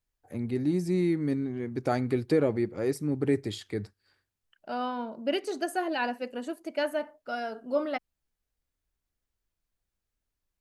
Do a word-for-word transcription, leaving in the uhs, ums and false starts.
انجليزي من بتاع انجلترا، بيبقى اسمه بريتش كده. اه بريتش ده سهل على فكرة، شفت كذا ك- جملة.